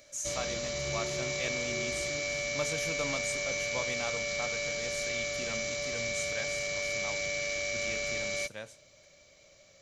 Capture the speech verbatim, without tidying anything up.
necessariamente relaxante, é no início, mas ajuda-me a, des a desbobinar um bocado a cabeça e tira-me e tira-me o stress, ao final do, do dia tira-me o stress.